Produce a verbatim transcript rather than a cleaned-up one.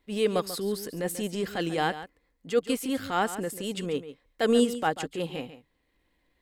یہ مخصوص نسیجی خلیات جو کسی خاص نسیج میں تمیز پا چکے ہیں